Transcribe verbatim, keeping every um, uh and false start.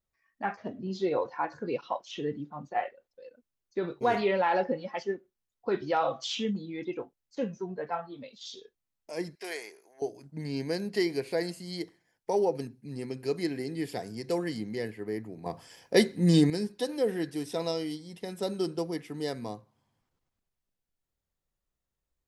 那肯定是有它特别好吃的地方在的。对的，就外地人来了，肯定还是会比较痴迷于这种正宗的当地美食。哎，对我你们这个山西，包括我们你们隔壁的邻居陕西，都是以面食为主吗？哎，你们真的是就相当于一天三顿都会吃面吗？